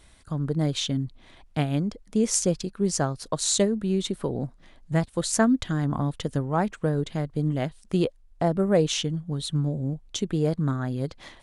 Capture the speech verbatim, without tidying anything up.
combination, and the aesthetic results are so beautiful that for some time after the right road had been left, the aberration was more to be admired